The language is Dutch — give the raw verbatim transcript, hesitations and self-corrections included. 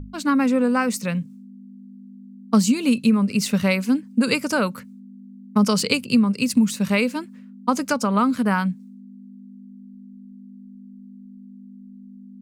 anders naar mij zullen luisteren. Als jullie iemand iets vergeven, doe ik het ook. Want als ik iemand iets moest vergeven, had ik dat al lang gedaan.